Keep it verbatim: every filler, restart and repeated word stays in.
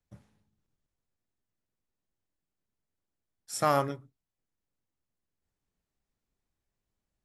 Sağını